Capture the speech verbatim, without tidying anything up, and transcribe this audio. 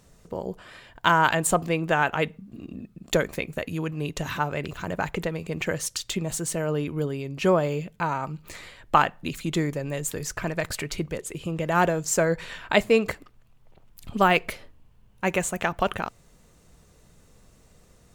Uh, and something that I don't think that you would need to have any kind of academic interest to necessarily really enjoy. Um, but if you do, then there's those kind of extra tidbits that you can get out of. So I think, like, I guess like our podcast,